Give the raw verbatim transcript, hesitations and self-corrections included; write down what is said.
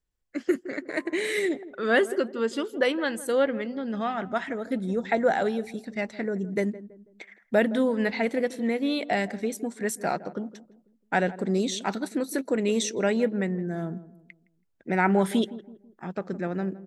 بس كنت بشوف دايما صور منه ان هو على البحر واخد فيو حلو قوي وفيه كافيهات حلوة جدا. برضو من الحاجات اللي جت في دماغي آه، كافيه اسمه فريسكا اعتقد، على الكورنيش، اعتقد في نص الكورنيش قريب من آه، من عم وفيق، اعتقد لو انا